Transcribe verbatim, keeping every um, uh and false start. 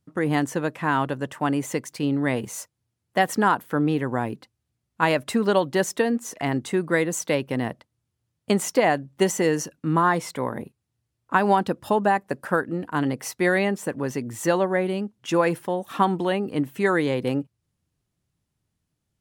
comprehensive account of the twenty sixteen race. That's not for me to write. I have too little distance and too great a stake in it. Instead, this is my story. I want to pull back the curtain on an experience that was exhilarating, joyful, humbling, infuriating,